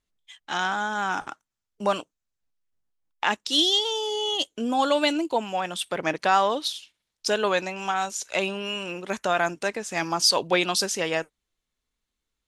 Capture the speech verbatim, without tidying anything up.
Ah, bueno, aquí no lo venden como en los supermercados, se lo venden más en un restaurante que se llama Subway, no sé si allá